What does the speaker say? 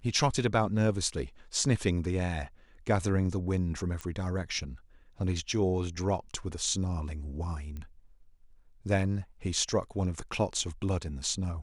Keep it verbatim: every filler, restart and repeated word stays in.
He trotted about nervously, sniffing the air, gathering the wind from every direction, and his jaws dropped with a snarling whine. Then he struck one of the clots of blood in the snow.